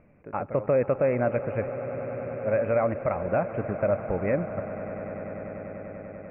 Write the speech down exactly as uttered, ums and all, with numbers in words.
A toto je, toto je ináč akože, že reálne pravda, čo tu teraz poviem.